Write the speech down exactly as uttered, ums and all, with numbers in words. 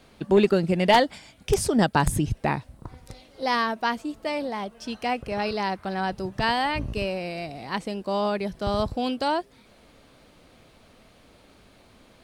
el público en general, ¿qué es una pasista? La pasista es la chica que baila con la batucada, que hacen coreos todos juntos.